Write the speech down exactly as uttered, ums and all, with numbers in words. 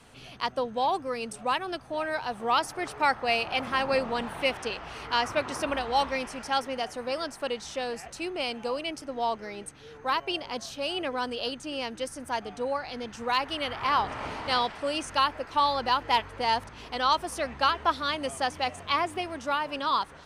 at the Walgreens right on the corner of Rossbridge Parkway and Highway one fifty. Uh, I spoke to someone at Walgreens who tells me that surveillance footage shows two men going into the Walgreens, wrapping a chain around the A T M just inside the door and then dragging it out. Now, police got the call about that theft. An officer got behind the suspects as they were driving off.